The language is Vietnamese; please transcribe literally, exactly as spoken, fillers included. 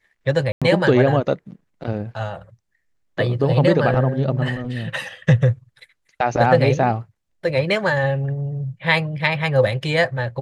Kiểu tôi nghĩ Mà nếu cũng mà tùy gọi ông là, ơi, tại ờ, ờ, tại tôi, vì tôi tôi cũng nghĩ không biết nếu được bản thân mà ông như ông thân ông nha. Sao tôi, sao tôi nghĩ nghĩ sao? tôi nghĩ nếu mà hai hai hai người bạn kia á, mà